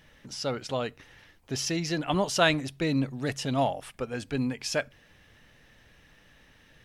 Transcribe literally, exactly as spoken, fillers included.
So it's like the season, I'm not saying it's been written off, but there's been an accept.